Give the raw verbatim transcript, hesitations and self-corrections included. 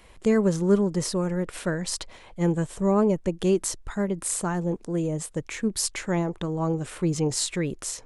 There was little disorder at first, and the throng at the gates parted silently as the troops tramped along the freezing streets.